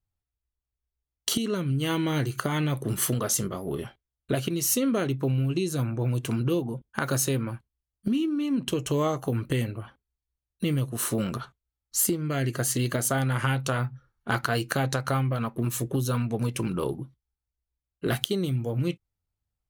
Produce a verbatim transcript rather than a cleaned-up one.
Kila mnyama alikana kumfunga simba huyo. Lakini simba alipomuuliza mbwa mwitu mdogo, akasema, mimi mtoto wako mpendwa, nimekufunga. Simba alikasirika sana hata akaikata kamba na kumfukuza mbwa mwitu mdogo. Lakini mbwa mwitu